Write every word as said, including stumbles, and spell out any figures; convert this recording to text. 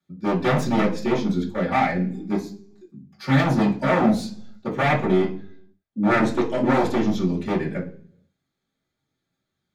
the density at the stations is quite high. And this TransLink owns the property where, sta- where the stations are located.